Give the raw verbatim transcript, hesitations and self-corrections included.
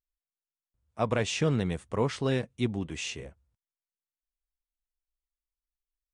обращенными в прошлое и будущее.